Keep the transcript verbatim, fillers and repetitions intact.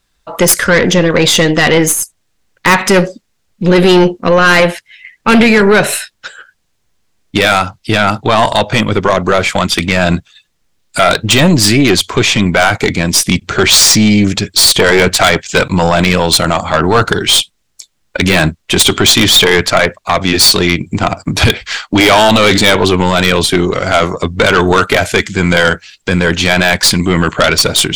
this current generation that is active, living, alive, under your roof? Yeah, yeah. Well, I'll paint with a broad brush once again. Uh, Gen Z is pushing back against the perceived stereotype that millennials are not hard workers. Again, just a perceived stereotype. Obviously, not. We all know examples of millennials who have a better work ethic than their than their Gen X and Boomer predecessors.